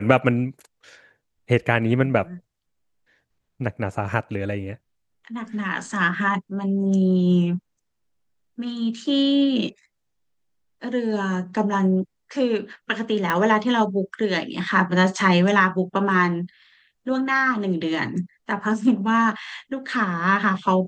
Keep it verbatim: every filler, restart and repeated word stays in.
แบบมันเหตุการณ์นี้มันแบบหนักหนาสาหัสหรืออะไรเงี้ยหนักหนาสาหัสมันมีมีที่เรือกำลังคือปกติแล้วเวลาที่เราบุ๊กเรืออย่างเงี้ยค่ะมันจะใช้เวลาบุ๊กประมาณล่วงหน้าหนึ่งเดือนแต่เพิ่งเห็นว่าลูกค้าค่ะเขา